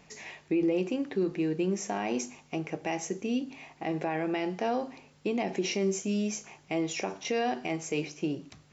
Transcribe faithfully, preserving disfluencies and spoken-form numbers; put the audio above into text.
relating to building size and capacity, environmental inefficiencies, and structure and safety.